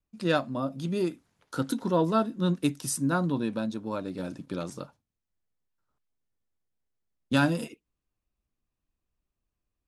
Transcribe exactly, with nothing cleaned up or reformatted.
yapma gibi katı kuralların etkisinden dolayı bence bu hale geldik biraz da. Yani